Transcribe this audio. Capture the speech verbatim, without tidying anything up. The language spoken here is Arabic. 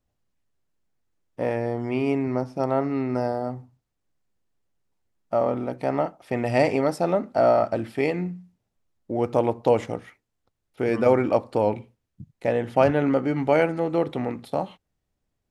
آه مين مثلا؟ آه اقول لك انا في نهائي مثلا آه ألفين وتلتاشر في مم. دوري الابطال، كان الفاينل ما بين بايرن ودورتموند، صح؟